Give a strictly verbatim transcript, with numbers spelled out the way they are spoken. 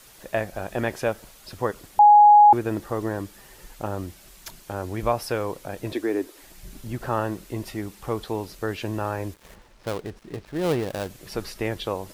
uh, M X F, support within the program. Um, uh, we've also uh, integrated Yukon into Pro Tools version nine, so it's, it's really a substantial